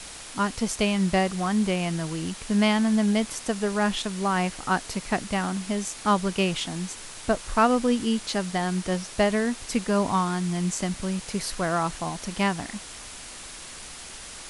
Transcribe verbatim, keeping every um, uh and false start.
ought to stay in bed one day in the week. The man in the midst of the rush of life ought to cut down his obligations. But probably each of them does better to go on than simply to swear off altogether.